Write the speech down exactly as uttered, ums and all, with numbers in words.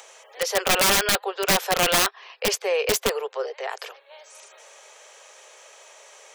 desenrolaban a Cultura Ferrolá este, este grupo de teatro.